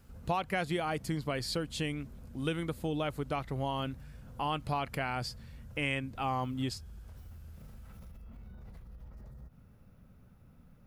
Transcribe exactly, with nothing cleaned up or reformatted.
Podcast via iTunes by searching Living the Full Life with Doctor Juan on podcast. And um, you